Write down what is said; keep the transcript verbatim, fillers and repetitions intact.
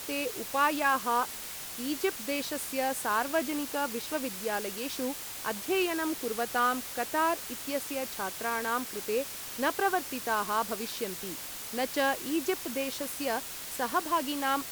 ते उपायाः ईजिप्ट् देशस्य सार्वजनिक विश्वविद्यालयेषु अध्ययनं कुर्वतां कतार् इत्यस्य छात्राणां कृते न प्रवर्तिताः भविष्यन्ति, न च ईजिप्ट् देशस्य सहभागिनां